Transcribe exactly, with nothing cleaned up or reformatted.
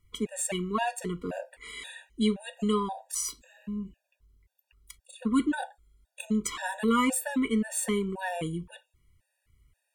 to the same words in a book, you would not, you would not internalize them in the same way. You would